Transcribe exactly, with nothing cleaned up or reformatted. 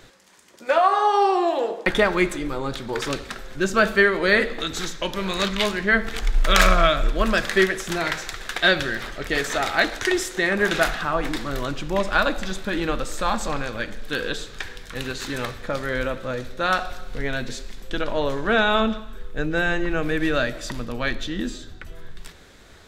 No! I can't wait to eat my Lunchables. So this is my favorite way. Let's just open my Lunchables right here. Ugh, one of my favorite snacks ever. Okay, so I'm pretty standard about how I eat my Lunchables. I like to just put, you know, the sauce on it like this and just, you know, cover it up like that. We're gonna just get it all around, and then, you know, maybe like some of the white cheese.